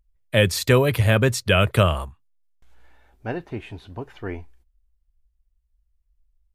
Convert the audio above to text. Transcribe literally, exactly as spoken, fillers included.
at stoic habits dot com. Meditations, Book three.